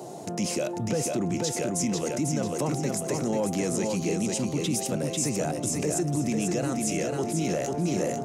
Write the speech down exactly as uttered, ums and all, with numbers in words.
Тиха, безтрубичка, иновативна Vortex технология за хигиенично почистване. Сега с десет години гаранция от Миле.